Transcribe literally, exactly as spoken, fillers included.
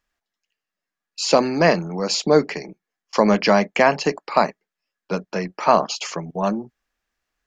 Some men were smoking from a gigantic pipe that they passed from one